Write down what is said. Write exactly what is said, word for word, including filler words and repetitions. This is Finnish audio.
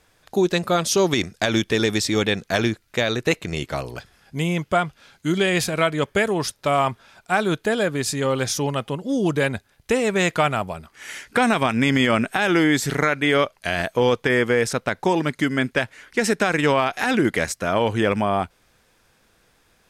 kuitenkaan sovi älytelevisioiden älykkäälle tekniikalle. Niinpä Yleisradio perustaa älytelevisioille suunnatun uuden T V-kanavan. Kanavan nimi on Älyisradio Ä O T V sata kolmekymmentä ja se tarjoaa älykästä ohjelmaa